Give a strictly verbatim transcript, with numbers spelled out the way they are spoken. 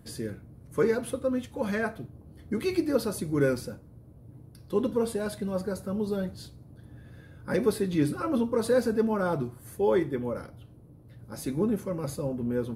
Foi absolutamente correto. E o que que deu essa segurança? Todo o processo que nós gastamos antes. Aí você diz, ah, mas um processo é demorado. Foi demorado. A segunda informação do mesmo